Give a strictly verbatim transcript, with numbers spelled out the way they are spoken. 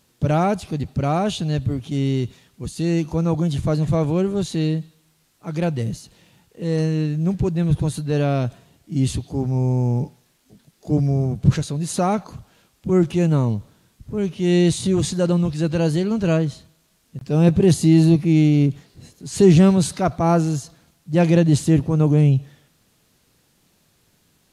prática, de praxe, né? Porque você, quando alguém te faz um favor, você agradece. É, não podemos considerar isso como, como puxação de saco. Por que não? Porque se o cidadão não quiser trazer, ele não traz. Então é preciso que sejamos capazes de agradecer quando alguém